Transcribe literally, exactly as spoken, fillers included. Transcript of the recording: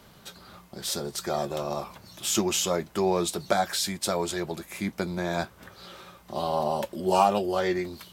Like I said, it's got uh, the suicide doors, the back seats I was able to keep in there. A uh, lot of lighting,